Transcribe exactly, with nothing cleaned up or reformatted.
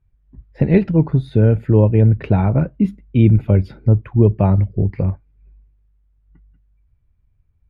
Sein älterer Cousin Florian Klarer ist ebenfalls Naturbahnrodler.